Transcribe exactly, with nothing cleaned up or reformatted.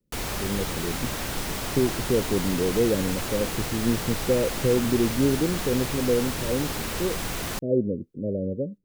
Şu şey yapıyordum böyle, yani mesela sekizinci sınıfta teori bire girdim, sonrasında babamın tayini çıktı, saymadık Alanya'da.